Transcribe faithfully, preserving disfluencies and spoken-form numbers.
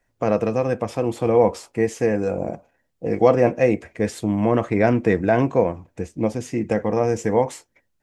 para tratar de pasar un solo box, que es el, eh, el Guardian Ape, que es un mono gigante blanco. Te- no sé si te acordás de ese box.